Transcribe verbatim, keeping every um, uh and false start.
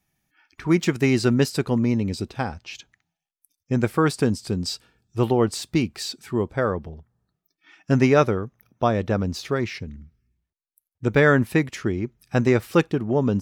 To each of these a mystical meaning is attached. In the first instance, the Lord speaks through a parable. In the other, by a demonstration. The barren fig tree and the afflicted woman